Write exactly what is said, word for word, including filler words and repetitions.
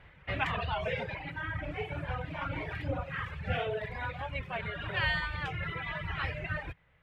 ต้องมีไฟในตัว